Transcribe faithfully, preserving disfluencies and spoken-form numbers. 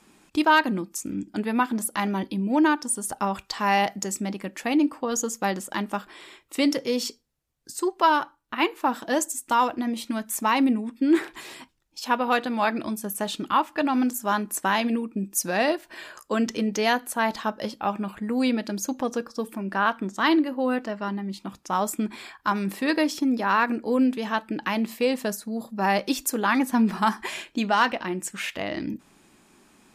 die Waage nutzen. Und wir machen das einmal im Monat. Das ist auch Teil des Medical Training Kurses, weil das einfach, finde ich, super einfach ist. Es dauert nämlich nur zwei Minuten. Ich habe heute Morgen unsere Session aufgenommen, das waren zwei Minuten zwölf und in der Zeit habe ich auch noch Louis mit dem Superdrückruf vom Garten reingeholt, der war nämlich noch draußen am Vögelchen jagen und wir hatten einen Fehlversuch, weil ich zu langsam war, die Waage einzustellen.